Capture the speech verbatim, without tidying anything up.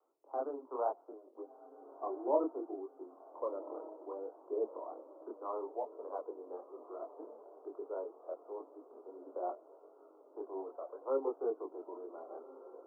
having interactions with a lot of people would be quote unquote scared by to know what's going to happen in that interaction, because they have thoughts and opinions about people who are suffering homelessness or people who may have